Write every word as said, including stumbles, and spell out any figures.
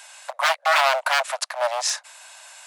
A great day on conference committees.